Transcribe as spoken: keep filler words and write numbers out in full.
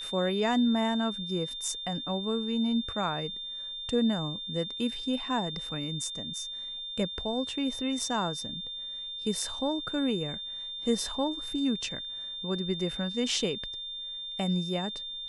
for a young man of gifts and overweening pride to know that if he had, for instance, a paltry three thousand, his whole career, his whole future would be differently shaped, and yet